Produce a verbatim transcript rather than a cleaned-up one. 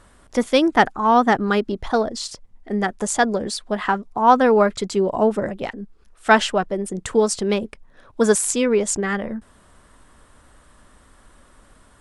To think that all that might be pillaged, and that the settlers would have all their work to do over again, fresh weapons and tools to make, was a serious matter.